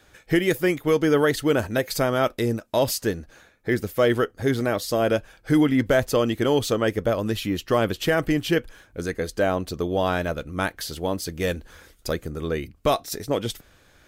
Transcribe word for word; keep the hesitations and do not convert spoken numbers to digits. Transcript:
Who do you think will be the race winner next time out in Austin? Who's the favourite? Who's an outsider? Who will you bet on? You can also make a bet on this year's Drivers' Championship as it goes down to the wire now that Max has once again taken the lead. But it's not just